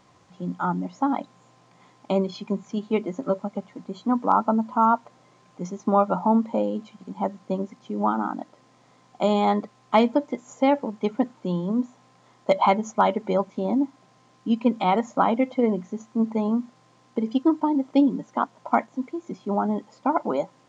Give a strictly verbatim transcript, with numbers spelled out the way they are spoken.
on their sides. And as you can see here, it doesn't look like a traditional blog on the top. This is more of a home page. You can have the things that you want on it. And I looked at several different themes that had a slider built in. You can add a slider to an existing theme, but if you can find a theme that's got the parts and pieces you want to start with,